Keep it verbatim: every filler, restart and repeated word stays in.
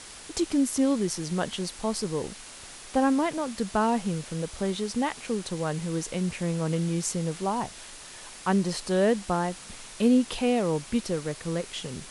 to conceal this as much as possible, that I might not debar him from the pleasures natural to one who is entering on a new scene of life, undisturbed by any care or bitter recollection.